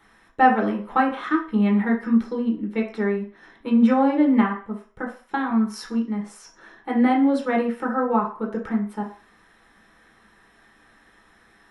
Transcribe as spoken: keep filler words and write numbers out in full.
Beverly, quite happy in her complete victory, enjoyed a nap of profound sweetness, and then was ready for her walk with the princess.